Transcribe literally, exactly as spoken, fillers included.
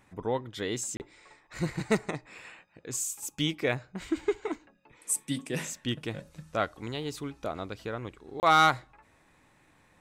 Брок, Джесси. Спика. Спика. Спика. Так, у меня есть ульта, надо херануть. Уа!